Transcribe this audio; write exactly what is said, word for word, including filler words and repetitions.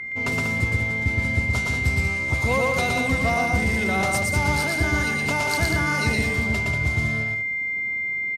הכל גדול בגיל, אז פתח עיניים, פתח עיניים.